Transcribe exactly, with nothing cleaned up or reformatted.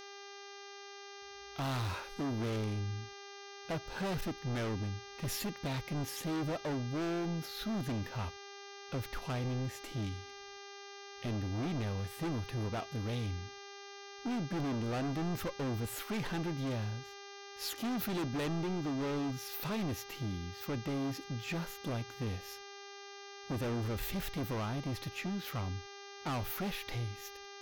Ah, the rain. A perfect moment to sit back and savor a warm, soothing cup of Twinings tea. And we know a thing or two about the rain. We've been in London for over three hundred years, skillfully blending the world's finest teas for days just like this. With over fifty varieties to choose from, our fresh taste